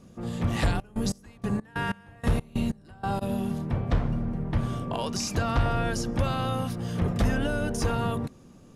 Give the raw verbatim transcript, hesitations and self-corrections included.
How do we sleep at night, love? All the stars above were pillow talk.